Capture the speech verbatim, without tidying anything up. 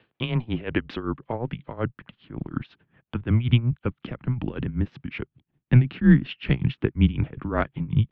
and he had observed all the odd particulars of the meeting of Captain Blood and Miss Bishop, and the curious change that meeting had wrought in each